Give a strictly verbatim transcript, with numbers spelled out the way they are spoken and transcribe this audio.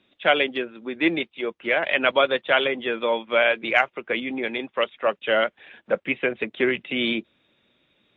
challenges within Ethiopia and about the challenges of uh, the Africa Union infrastructure, the peace and security